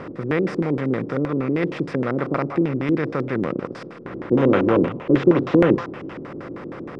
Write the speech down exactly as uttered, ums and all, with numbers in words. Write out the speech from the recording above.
vem se movimentando no noticiário para atender essas demandas. Lona Gama, informações.